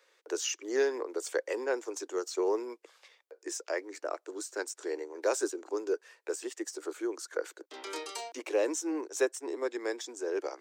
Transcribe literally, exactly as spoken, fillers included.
Das Spielen und das Verändern von Situationen ist eigentlich eine Art Bewusstseinstraining. Und das ist im Grunde das Wichtigste für Führungskräfte. Die Grenzen setzen immer die Menschen selber.